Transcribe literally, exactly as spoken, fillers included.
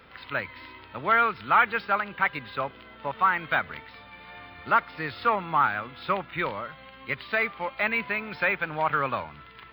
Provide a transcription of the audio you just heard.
Flakes, the world's largest selling package soap for fine fabrics. Lux is so mild, so pure, it's safe for anything safe in water alone.